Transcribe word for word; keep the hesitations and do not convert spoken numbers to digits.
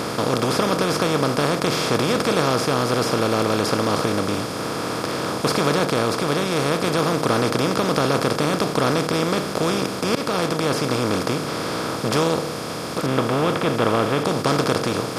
और दूसरा मतलब इसका ये बनता है कि शरीयत के लिहाज से हज़रत सल्लल्लाहु अलैहि वसल्लम आखिरी नबी है। उसकी वजह क्या है? उसकी वजह यह है कि जब हम कुरान करीम का मुताला करते हैं तो कुरान करीम में कोई एक आयत भी ऐसी नहीं मिलती जो नबूवत के दरवाज़े को बंद करती हो।